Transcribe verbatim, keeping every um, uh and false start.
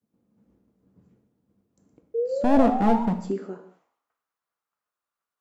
Сура Аль-Фатиха.